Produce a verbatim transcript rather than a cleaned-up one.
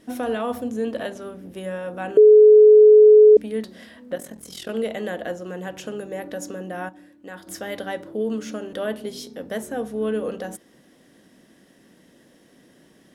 verlaufen sind. Also wir waren gespielt, das hat sich schon geändert. Also man hat schon gemerkt, dass man da nach zwei, drei Proben schon deutlich besser wurde und dass